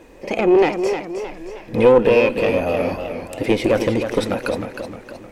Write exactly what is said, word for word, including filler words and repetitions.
Till ämnet. Jo, det kan jag göra. Det finns ju ganska mycket att snacka om.